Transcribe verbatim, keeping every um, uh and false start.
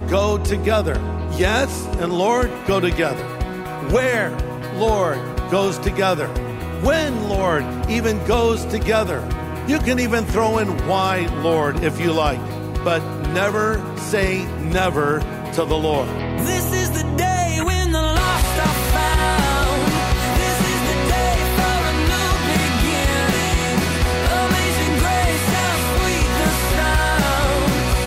go together. Yes and Lord go together. Where, Lord, goes together. When, Lord, even goes together. You can even throw in why, Lord, if you like, but never say never to the Lord. This is the day when the lost are found. This is the day for a new beginning. Amazing grace, how sweet the sound.